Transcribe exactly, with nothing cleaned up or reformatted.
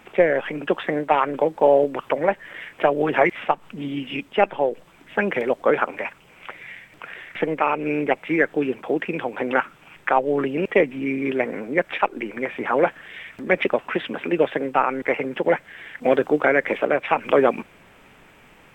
即係慶祝聖誕嗰個活動呢，就會喺十二月一號星期六舉行嘅。聖誕日子嘅固然普天同慶啦。舊年即係二零一七年嘅時候呢 Magic of Christmas 呢個聖誕嘅慶祝呢，我哋估計呢，其實呢差唔多有